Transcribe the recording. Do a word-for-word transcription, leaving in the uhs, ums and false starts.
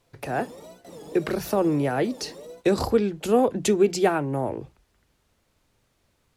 Y Brythoniaid, y Chwyldro Diwydiannol.